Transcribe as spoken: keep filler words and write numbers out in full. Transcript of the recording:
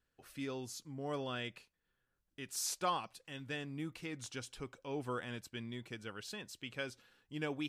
feels more like it stopped and then New Kids just took over, and it's been New Kids ever since. Because, you know, we